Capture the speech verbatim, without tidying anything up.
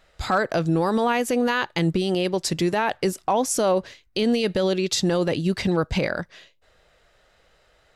part of normalizing that and being able to do that is also in the ability to know that you can repair.